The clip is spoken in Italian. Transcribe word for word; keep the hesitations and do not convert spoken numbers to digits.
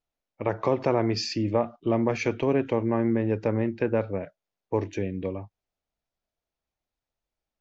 Raccolta la missiva, l'ambasciatore tornò immediatamente dal re, porgendola.